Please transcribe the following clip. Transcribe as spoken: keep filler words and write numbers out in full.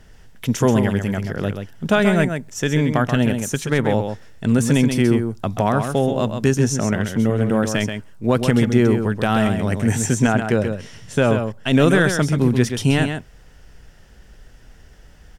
controlling everything, everything up here. Like, like I'm talking, I'm talking like, like sitting bartending at the Citrus Bay Bowl and listening to a bar full of business owners from Northern Door saying, what can we do? We're dying. Like, this is not good. So I know there are some people who just can't